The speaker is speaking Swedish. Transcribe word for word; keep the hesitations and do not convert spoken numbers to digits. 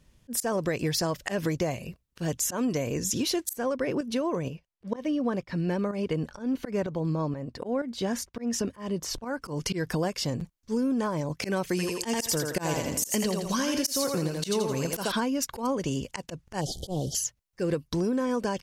Celebrate yourself every day, but some days you should celebrate with jewelry. Whether you want to commemorate an unforgettable moment or just bring some added sparkle to your collection, Blue Nile can offer you expert guidance and a wide assortment of jewelry of the highest quality at the best price. Go to Blue Nile dot